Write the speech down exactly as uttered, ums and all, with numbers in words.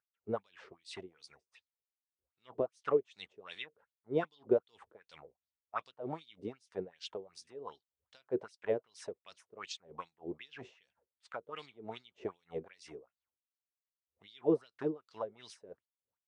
на большую серьезность. Но подстрочный человек не был готов к этому, а потому единственное, что он сделал, так это спрятался в подстрочное бомбоубежище, в котором ему ничего не грозило. Его затылок ломился